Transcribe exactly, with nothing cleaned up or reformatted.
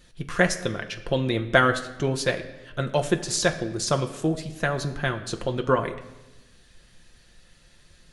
He pressed the match upon the embarrassed D'Orsay and offered to settle the sum of forty thousand pounds upon the bride.